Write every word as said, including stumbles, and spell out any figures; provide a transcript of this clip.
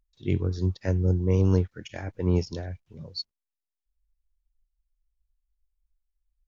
The university was intended mainly for Japanese nationals.